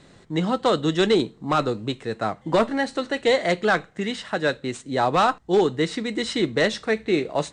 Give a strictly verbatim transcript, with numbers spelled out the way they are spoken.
নিহত দুজনেই মাদক বিক্রেতা। ঘটনাস্থল থেকে এক লাখ তিরিশ হাজার পিস ইয়াবা ও দেশি বিদেশি বেশ কয়েকটি